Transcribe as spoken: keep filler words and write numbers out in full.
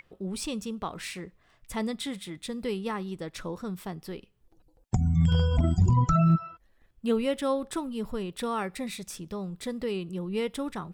无现金保释，才能制止针对亚裔的仇恨犯罪。纽约州众议会周二正式启动针对纽约州长